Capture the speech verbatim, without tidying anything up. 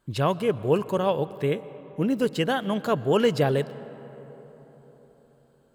ᱡᱟᱣᱜᱮ ᱵᱚᱞ ᱠᱚᱨᱟᱣ ᱚᱠᱛᱮ ᱩᱱᱤ ᱫᱚ ᱪᱮᱫᱟᱜ ᱱᱚᱝᱠᱟ ᱵᱚᱞ ᱮ ᱡᱟᱞᱮᱫ ?